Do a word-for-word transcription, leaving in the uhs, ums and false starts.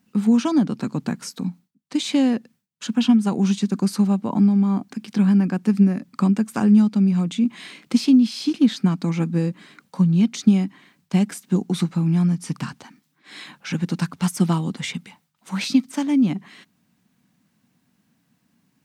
włożone do tego tekstu. Ty się, przepraszam za użycie tego słowa, bo ono ma taki trochę negatywny kontekst, ale nie o to mi chodzi. Ty się nie silisz na to, żeby koniecznie tekst był uzupełniony cytatem. Żeby to tak pasowało do siebie. Właśnie wcale nie.